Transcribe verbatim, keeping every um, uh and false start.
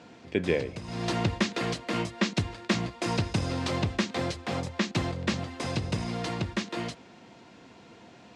the day.